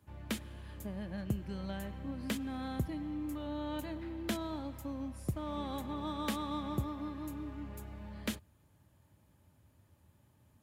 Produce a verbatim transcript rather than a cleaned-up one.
and life was nothing but an awful song.